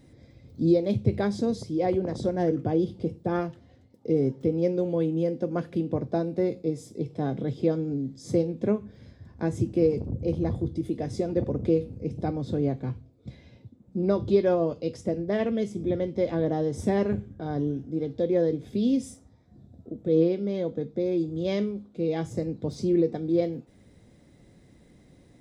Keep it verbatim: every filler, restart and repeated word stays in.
Y en este caso, si hay una zona del país que está eh, teniendo un movimiento más que importante, es esta región centro, así que es la justificación de por qué estamos hoy acá. No quiero extenderme, simplemente agradecer al directorio del F I S, U P M, O P P y M I E M, que hacen posible también